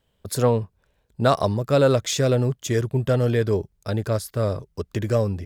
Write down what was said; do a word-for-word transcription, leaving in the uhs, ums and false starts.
సంవత్సరం నా అమ్మకాల లక్ష్యాలను చేరుకుంటానో లేదో అని కాస్త ఒత్తిడిగా ఉంది.